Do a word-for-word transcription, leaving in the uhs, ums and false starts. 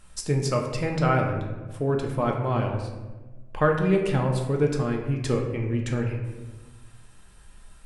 distance of Tent Island, four to five miles, partly accounts for the time he took in returning.